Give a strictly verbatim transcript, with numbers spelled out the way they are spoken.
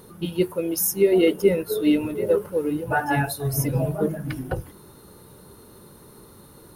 Iyi komisiyo yagenzuye muri raporo y'umugenzuzi mukuru